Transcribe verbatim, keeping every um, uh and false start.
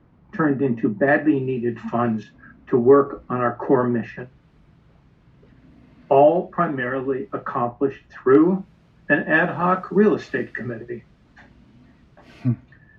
turned into badly needed funds to work on our core mission, all primarily accomplished through an ad hoc real estate committee.